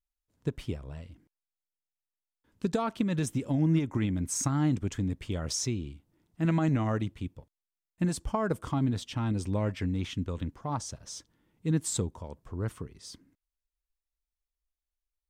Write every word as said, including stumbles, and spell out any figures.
the P L A. The document is the only agreement signed between the P R C and a minority people, and is part of Communist China's larger nation-building process in its so-called peripheries.